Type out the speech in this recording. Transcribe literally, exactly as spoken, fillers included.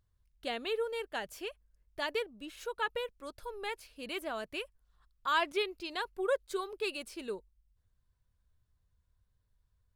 ক্যামেরুনের কাছে তাদের বিশ্বকাপের প্রথম ম্যাচ হেরে যাওয়াতে আর্জেন্টিনা পুরো চমকে গেছিল।